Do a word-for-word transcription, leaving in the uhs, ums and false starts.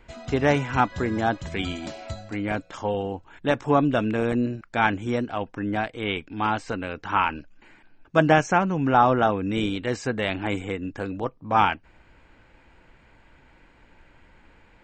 ที่ได้รับปริญญาตรีปริญญาโทและพร้อมดําเนินการเรียนเอาปริญญาเอกมาเสนอทานบรรดาสาวหนุ่มลาวเหล่านี้ได้แสดงให้เห็นถึงบทบาท